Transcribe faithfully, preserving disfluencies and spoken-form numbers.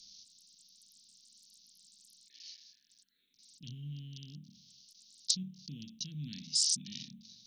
あー、ちょっとわかんないっすね。